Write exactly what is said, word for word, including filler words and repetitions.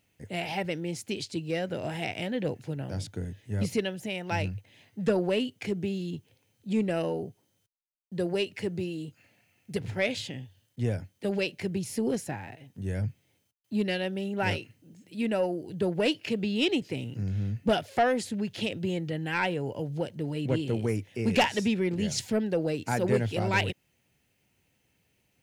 that haven't been stitched together or had antidote put on. That's good. Yep. You see what I'm saying? Like mm-hmm. the weight could be, you know, the weight could be depression. Yeah. The weight could be suicide. Yeah. You know what I mean? Like, yep. you know, the weight could be anything. Mm-hmm. But first, we can't be in denial of what the weight what is. What the weight is. We got to be released yeah. from the weight. Identify so we can lighten.